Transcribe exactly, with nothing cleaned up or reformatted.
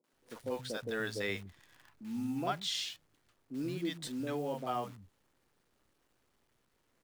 the folks that there is a much needed to know about